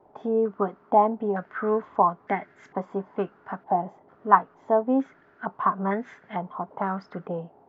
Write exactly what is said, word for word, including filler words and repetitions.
he would then be approved for that specific purpose, like service apartments and hotels today.